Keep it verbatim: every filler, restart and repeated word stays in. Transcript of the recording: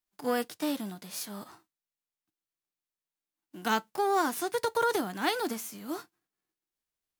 学校へ来ているのでしょう。学校は遊ぶところではないのですよ。